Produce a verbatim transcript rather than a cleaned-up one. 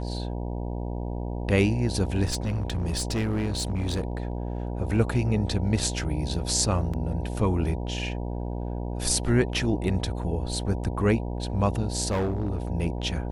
Days of listening to mysterious music, of looking into mysteries of sun and foliage, of spiritual intercourse with the great mother soul of nature.